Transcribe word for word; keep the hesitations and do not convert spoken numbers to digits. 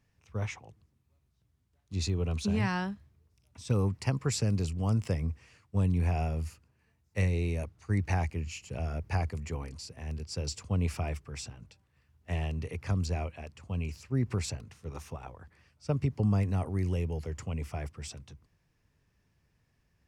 threshold. Do you see what I'm saying? Yeah. So ten percent is one thing when you have a, a prepackaged uh, pack of joints and it says twenty-five percent and it comes out at twenty-three percent for the flower. Some people might not relabel their twenty-five percent to